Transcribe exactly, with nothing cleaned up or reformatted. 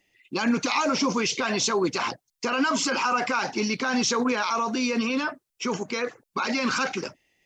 لأنه تعالوا شوفوا إيش كان يسوي تحت، ترى نفس الحركات اللي كان يسويها عرضيا هنا، شوفوا كيف بعدين خكله